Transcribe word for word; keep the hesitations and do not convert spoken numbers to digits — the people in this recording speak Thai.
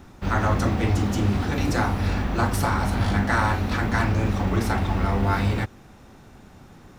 หากเราจำเป็นจริงๆเพื่อที่จะรักษาสถานการณ์ทางการเงินของบริษัทของเราไว้นะ